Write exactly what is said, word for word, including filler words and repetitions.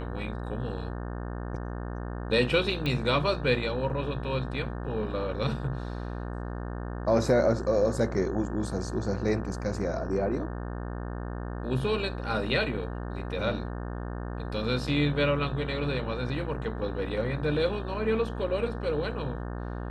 muy incómodo. De hecho, sin mis gafas vería borroso todo el tiempo, la verdad. O sea, o, o sea que usas, usas lentes casi a, a diario. Uso lentes a diario, literal. Entonces sí, ver a blanco y negro sería más sencillo porque pues vería bien de lejos, no vería los colores, pero bueno,